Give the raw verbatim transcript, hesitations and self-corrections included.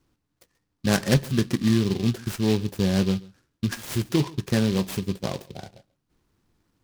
Na ettelijke uren rondgezworven te hebben, moesten ze toch bekennen dat ze verdwaald waren.